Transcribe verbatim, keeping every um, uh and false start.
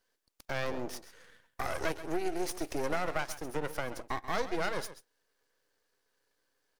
And, uh, like, realistically, a lot of Aston Villa fans, I- I'll be honest,